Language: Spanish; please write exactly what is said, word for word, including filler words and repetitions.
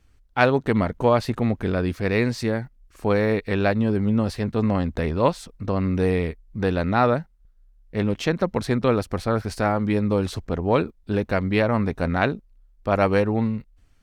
algo que marcó así como que la diferencia fue el año de mil novecientos noventa y dos, donde de la nada el ochenta por ciento de las personas que estaban viendo el Super Bowl le cambiaron de canal para ver un